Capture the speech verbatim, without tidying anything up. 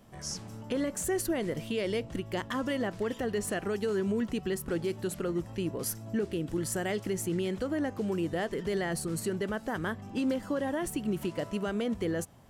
El acceso a energía eléctrica abre la puerta al desarrollo de múltiples proyectos productivos, lo que impulsará el crecimiento de la comunidad de la Asunción de Matama y mejorará significativamente las